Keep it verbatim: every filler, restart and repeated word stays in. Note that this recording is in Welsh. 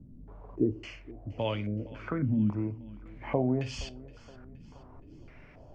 dull boen llwyn hindi, hywys,